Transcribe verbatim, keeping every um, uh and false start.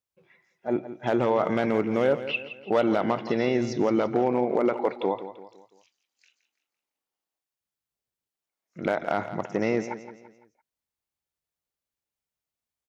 هل هل هو مانويل نوير ولا مارتينيز ولا بونو ولا كورتوا؟ لا، مارتينيز.